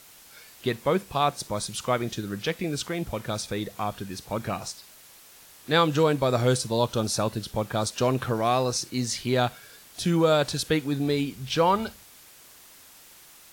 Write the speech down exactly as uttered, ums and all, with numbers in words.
Get both parts by subscribing to the Rejecting the Screen podcast feed after this podcast. Now I'm joined by the host of the Locked On Celtics podcast. John Karalis is here to uh, to speak with me. John,